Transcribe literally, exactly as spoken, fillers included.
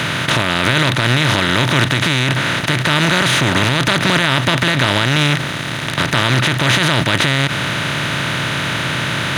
थळाव्या लोकांनी हल्लो करतकीर ते कामगार सोडून वतात मरे आपआपल्या गांवांनी. आतां आमचें कशें जावपाचें?